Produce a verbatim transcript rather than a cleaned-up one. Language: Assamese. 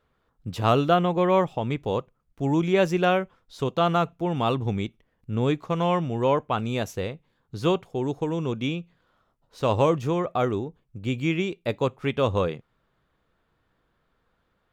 ঝাল্ডা নগৰৰ সমীপত পুৰুলীয়া জিলাৰ চোটা নাগপুৰ মালভূমিত নৈখনৰ মূৰৰ পানী আছে, য'ত সৰু সৰু নদী সহৰঝোৰ আৰু গিগিৰি একত্ৰিত হয়।